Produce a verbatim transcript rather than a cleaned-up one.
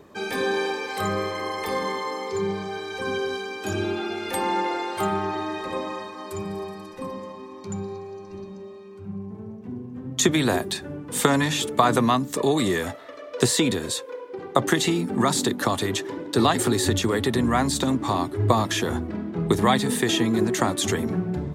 To be let, furnished by the month or year, The Cedars, a pretty, rustic cottage delightfully situated in Ranstone Park, Berkshire, with right of fishing in the trout stream.